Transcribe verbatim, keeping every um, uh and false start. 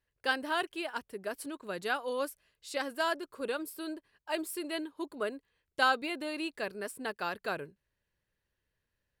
قندھار کہِ اتھٕ گژھنُک وجہ اوس شہزادٕ خُرم سُنٛد أمۍ سٕنٛدٮ۪ن حُکمن تٲبیدٲری کرنس نکار کرُن۔